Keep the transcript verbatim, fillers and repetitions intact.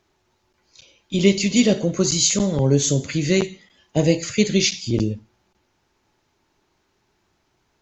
Il étudie la composition en leçons privées avec Friedrich Kiel.